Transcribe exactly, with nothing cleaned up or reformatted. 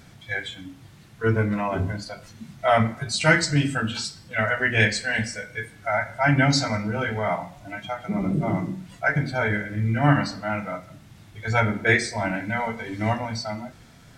pitch and rhythm and all that kind of stuff. Um, it strikes me from just you know everyday experience that if I, if I know someone really well and I talk to them on the phone, I can tell you an enormous amount about them because I have a baseline. I know what they normally sound like.